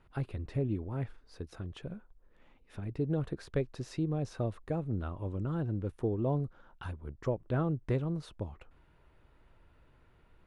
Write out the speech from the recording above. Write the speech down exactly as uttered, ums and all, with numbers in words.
"I can tell you, wife," said Sancho, "if I did not expect to see myself governor of an island before long, I would drop down dead on the spot."